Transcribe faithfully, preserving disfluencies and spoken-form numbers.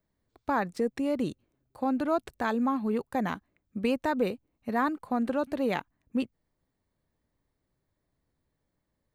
ᱯᱟᱨ ᱡᱟᱹᱛᱤᱭᱟᱹᱨᱤ ᱠᱷᱚᱸᱫᱽᱨᱚᱫ ᱛᱟᱞᱢᱟ ᱦᱳᱭᱳᱜ ᱠᱟᱱᱟ ᱵᱮᱼᱛᱟᱵᱮ ᱨᱟᱱ ᱠᱷᱚᱸᱫᱽᱨᱚᱫ ᱨᱮᱭᱟᱜ ᱢᱤᱫᱴᱟᱝ